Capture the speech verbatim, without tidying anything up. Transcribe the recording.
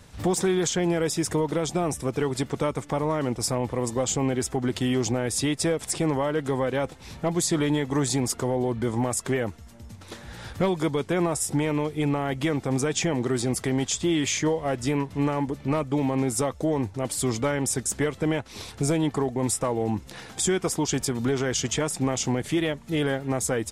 После лишения российского гражданства трех депутатов парламента самопровозглашенной Республики Южная Осетия в Цхинвале говорят об усилении грузинского лобби в Москве. ЛГБТ на смену иноагентам. Зачем грузинской мечте еще один надуманный закон? Обсуждаем с экспертами за некруглым столом. Все это слушайте в ближайший час в нашем эфире или на сайте.